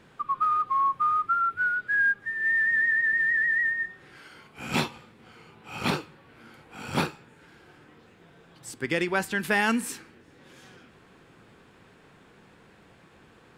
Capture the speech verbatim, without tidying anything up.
Spaghetti Western fans?